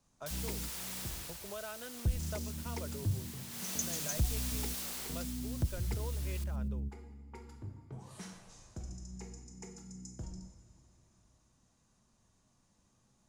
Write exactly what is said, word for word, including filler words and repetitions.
अशोक हुक्मराननि में सभ खां वॾो हो, हुन इलाइक़े खे मज़बूत कंट्रोल हेठि आंदो।